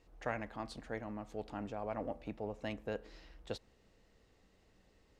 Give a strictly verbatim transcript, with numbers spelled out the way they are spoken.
trying to concentrate on my full-time job. I don't want people to think that just